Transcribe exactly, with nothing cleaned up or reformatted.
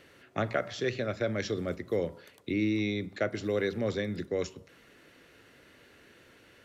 Αν κάποιος έχει ένα θέμα εισοδηματικό ή κάποιος λογαριασμός δεν είναι δικός του,